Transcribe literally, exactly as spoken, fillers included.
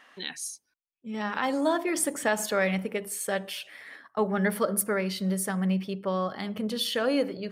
Yeah, I love your success story. And I think it's such a wonderful inspiration to so many people and can just show you that you